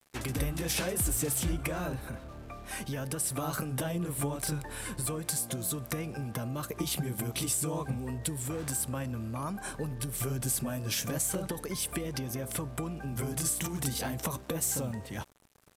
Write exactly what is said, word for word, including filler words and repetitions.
Denn der Scheiß ist jetzt legal. Ja, das waren deine Worte. Solltest du so denken, dann mach ich mir wirklich Sorgen. Und du würdest meine Mom und du würdest meine Schwester. Doch ich wär dir sehr verbunden, würdest du dich einfach bessern, ja.